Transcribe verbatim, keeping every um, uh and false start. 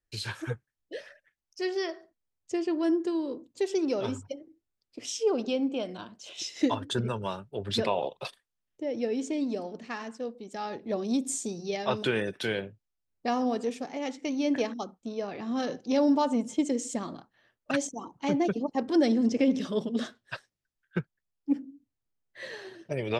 就是就是就是温度，就是有一些嗯，是有烟点的，就是哦，真的吗？我不知有道。对有一些油它就比较容易起烟啊，嘛。对对，然后我就说，哎呀，这个烟点好低哦，然后烟雾报警器就响了。我想，哎，那以后还不能用这个油了。那你们的